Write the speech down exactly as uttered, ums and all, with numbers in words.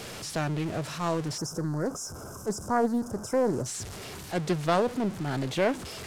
understanding of how the system works is Parvi Petrelius, a development manager